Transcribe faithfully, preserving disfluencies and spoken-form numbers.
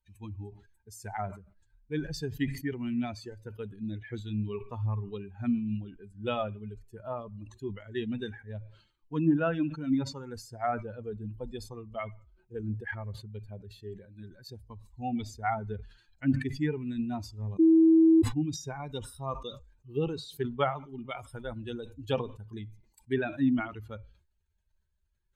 يشوفون هو السعادة. للأسف في كثير من الناس يعتقد أن الحزن والقهر والهم والإذلال والاكتئاب مكتوب عليه مدى الحياة، وأن لا يمكن أن يصل إلى السعادة أبدا. قد يصل البعض إلى الانتحار بسبب هذا الشيء، لأن للأسف مفهوم السعادة عند كثير من الناس غلط. مفهوم السعادة الخاطئ غرس في البعض، والبعض خذاه مجرد تقليد بلا أي معرفة